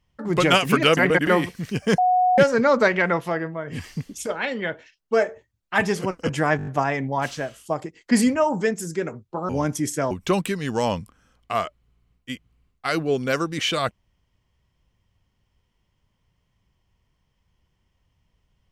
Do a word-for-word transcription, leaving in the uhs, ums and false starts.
With but Justin. Not for W W E. No, doesn't know that I got no fucking money. So I ain't gonna, but I just want to drive by and watch that fucking, because you know Vince is gonna burn oh, once he sells. Don't get me wrong. Uh, I will never be shocked.